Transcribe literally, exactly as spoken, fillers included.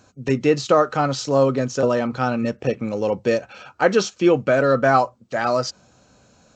they did start kind of slow against L A. I'm kind of nitpicking a little bit. I just feel better about Dallas